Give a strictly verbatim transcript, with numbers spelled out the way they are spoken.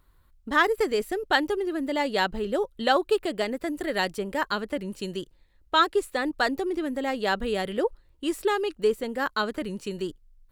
భారతదేశం పంతొమ్మిది వందల యాభైలో లౌకిక గణతంత్ర రాజ్యంగా అవతరించింది, పాకిస్తాన్ పంతొమ్మిది వందల యాభై ఆరులో ఇస్లామిక్ దేశంగా అవతరించింది.